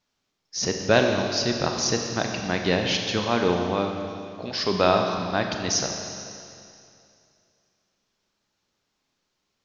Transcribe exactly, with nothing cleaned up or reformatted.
Cette balle lancée par Seth Mac Magash tua le roi Conchobar Mac Nessa.